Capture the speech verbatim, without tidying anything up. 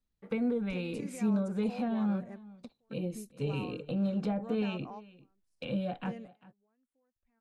depende de si nos dejan este en el yate eh,